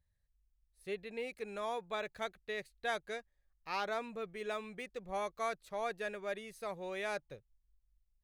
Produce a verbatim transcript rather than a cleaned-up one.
सिडनीक नव बरखक टेस्टक आरम्भ विलम्बित भऽ कऽ छओ जनवरीसँ होयत।